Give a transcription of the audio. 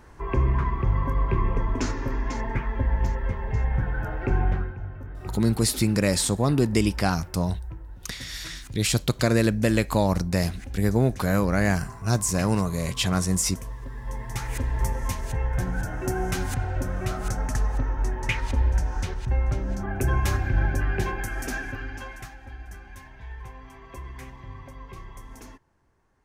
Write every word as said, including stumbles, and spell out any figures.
Come in questo ingresso, quando è delicato riesce a toccare delle belle corde, perché comunque oh raga, Lazza è uno che c'ha una sensibilità.